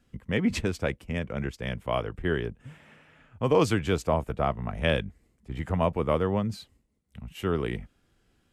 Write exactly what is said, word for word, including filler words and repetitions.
Maybe just I can't understand father, period. Well, those are just off the top of my head. Did you come up with other ones? Oh, surely